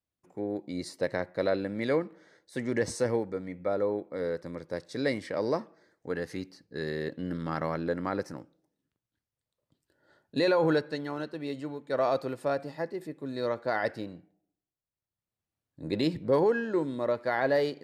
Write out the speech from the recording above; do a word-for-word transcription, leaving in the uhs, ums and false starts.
ይስተካከላል የሚለውን ስጁድ ሰህው በሚባለው ትምህርታችን ላይ ኢንሻአላህ ወደፊት እንማራዋለን ማለት ነው። ሌላው ሁለተኛው ነጥብ يجب قراءة الفاتحة في كل ركعة እንግዲህ በሁሉም ረካዓ ላይ